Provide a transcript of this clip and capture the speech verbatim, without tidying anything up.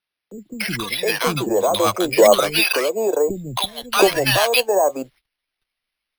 Es considerado junto a Francisco de Aguirre como padre de la